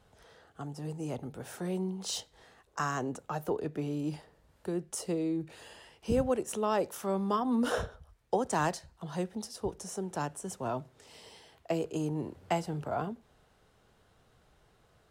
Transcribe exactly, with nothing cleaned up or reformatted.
I'm doing the Edinburgh Fringe, and I thought it'd be good to hear what it's like for a mum or dad. I'm hoping to talk to some dads as well in Edinburgh.